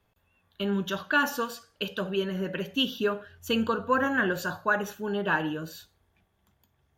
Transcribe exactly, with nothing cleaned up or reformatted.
En muchos casos, estos bienes de prestigio se incorporan a los ajuares funerarios.